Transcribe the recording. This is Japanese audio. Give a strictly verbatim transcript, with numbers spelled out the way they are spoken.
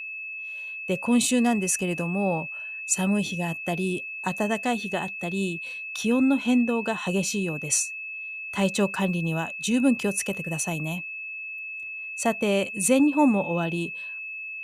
で、今週なんですけれども、寒い日があったり、暖かい日があったり、気温の変動が激しいようです。体調管理には十分気をつけてくださいね。さて、全日本も終わり、